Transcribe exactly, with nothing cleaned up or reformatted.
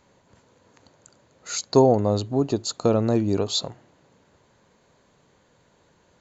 что у нас будет с коронавирусом